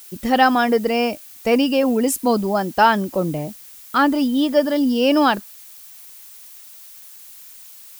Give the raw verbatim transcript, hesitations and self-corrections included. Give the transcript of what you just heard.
ಈ ಥರ ಮಾಡಿದ್ರೆ ತೆರಿಗೆ ಉಳಿಸ್ಬೋದು ಅಂತ ಅನ್ಕೊಂಡೆ, ಆದ್ರೆ ಈಗದ್ರಲ್ಲಿ ಏನೂ ಅರ್ಥ